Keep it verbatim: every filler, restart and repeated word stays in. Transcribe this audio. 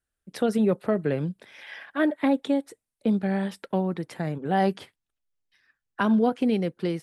It wasn't your problem. And I get embarrassed all the time. Like, I'm working in a place